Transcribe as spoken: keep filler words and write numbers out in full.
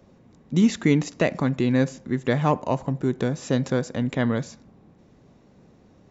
these screens stack containers with the help of computers sensors and cameras